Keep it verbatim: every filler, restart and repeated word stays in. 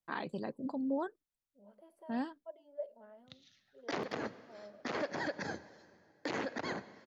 Tại thì lại cũng không muốn. Ủa thế sao, Đó. có đi dạy ngoài không? Đi làm mà